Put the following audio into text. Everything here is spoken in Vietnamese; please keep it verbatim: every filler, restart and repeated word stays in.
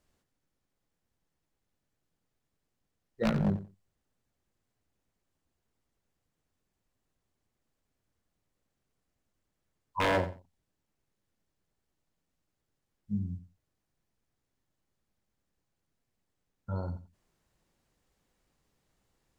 Dạ. Ồ. Ừ. À.